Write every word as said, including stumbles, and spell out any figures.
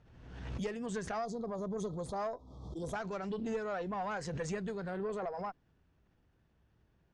Y él mismo se estaba haciendo pasar por secuestrado y le estaba cobrando un dinero a la misma mamá, setecientos cincuenta mil pesos a la mamá.